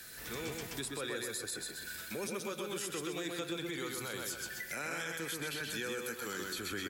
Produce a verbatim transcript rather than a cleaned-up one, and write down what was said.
Ну, бесполезно, сосед. Можно подумать, что вы мои ходы наперед знаете. А, это уж наше дело такое, чужие